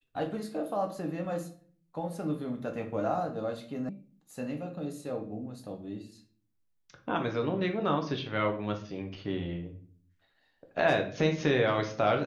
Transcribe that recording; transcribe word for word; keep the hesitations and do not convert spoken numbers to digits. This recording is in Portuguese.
Aí por isso que eu ia falar pra você ver, mas como você não viu muita temporada, eu acho que nem- você nem vai conhecer algumas, talvez. Ah, mas eu não ligo não se tiver alguma assim que. É, sem ser All Stars.